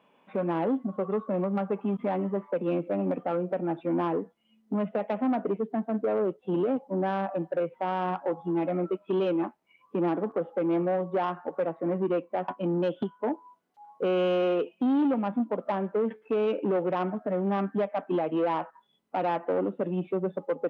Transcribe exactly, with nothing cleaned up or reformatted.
Nosotros tenemos más de quince años de experiencia en el mercado internacional. Nuestra casa matriz está en Santiago de Chile, es una empresa originariamente chilena. Sin embargo, pues tenemos ya operaciones directas en México. Eh, y lo más importante es que logramos tener una amplia capilaridad para todos los servicios de soporte